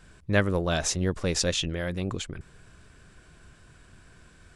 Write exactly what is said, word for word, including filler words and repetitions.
Nevertheless, in your place I should marry the Englishman.